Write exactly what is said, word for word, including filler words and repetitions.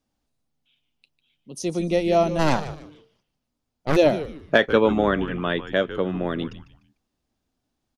Let's see if we can get you on now. There. Heck of a morning, Mike. Heck of a morning.